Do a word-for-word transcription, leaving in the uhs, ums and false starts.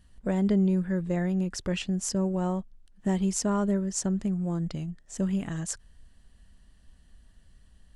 Brandon knew her varying expressions so well that he saw there was something wanting, so he asked,